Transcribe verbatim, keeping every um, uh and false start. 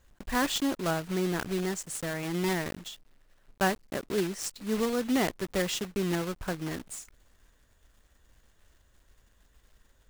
A passionate love may not be necessary in marriage, but at least you will admit that there should be no repugnance.